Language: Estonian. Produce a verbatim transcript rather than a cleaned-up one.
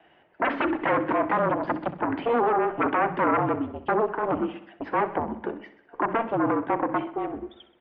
Mõistetav täiendamised kipuvad heaolu ja toetava alla mingi kemikaalid, mis vajab puutumist, aga platinum on väga pehme ja mõnus.